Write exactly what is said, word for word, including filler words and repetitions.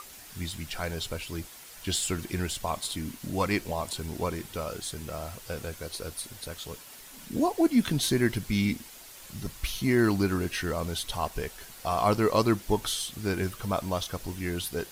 vis-a-vis China especially, just sort of in response to what it wants and what it does. And uh, I think that's, that's, that's excellent. What would you consider to be the peer literature on this topic? Uh, are there other books that have come out in the last couple of years that